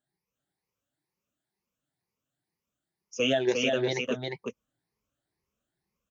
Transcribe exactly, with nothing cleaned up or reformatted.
Sí, algo así también, también escuché.